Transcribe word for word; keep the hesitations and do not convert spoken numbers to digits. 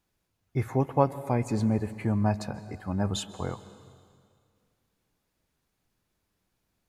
If what one fights is made of pure matter, it will never spoil.